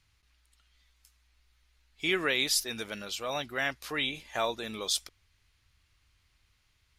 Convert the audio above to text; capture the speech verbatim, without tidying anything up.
He raced in the Venezuelan Grand Prix held in Los